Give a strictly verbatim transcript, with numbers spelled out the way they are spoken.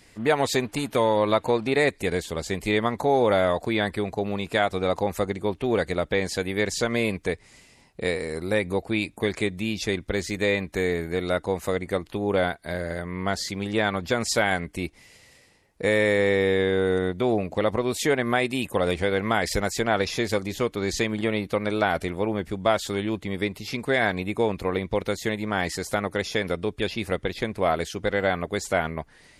Abbiamo sentito la Coldiretti, adesso la sentiremo ancora. Ho qui anche un comunicato della Confagricoltura che la pensa diversamente. Eh, leggo qui quel che dice il presidente della Confagricoltura eh, Massimiliano Giansanti. Eh, dunque, la produzione maidicola, cioè del mais nazionale, è scesa al di sotto dei sei milioni di tonnellate, il volume più basso degli ultimi venticinque anni. Di contro le importazioni di mais stanno crescendo a doppia cifra percentuale e supereranno quest'anno